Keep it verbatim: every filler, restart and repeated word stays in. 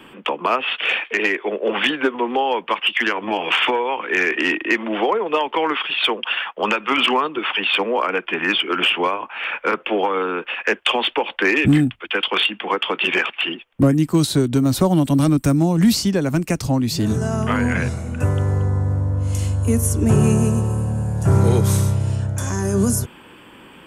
en masse, et on, on vit des moments particulièrement forts et, et émouvants, et on a encore le frisson. On a besoin de frissons à la télé le soir euh, pour euh, être transporté, et mmh. peut-être aussi pour être diverti. Bon, Nikos, demain soir, on entendra notamment Lucille, elle a vingt-quatre ans, Lucille. Ouais, ouais. It's me. Ouf. I was...